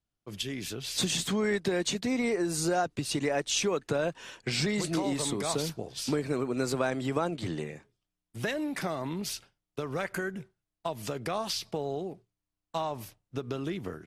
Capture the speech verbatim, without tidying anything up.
Существует четыре записи или отчета жизни Иисуса. Мы их называем Евангелие. Then comes the record of the gospel of the believers.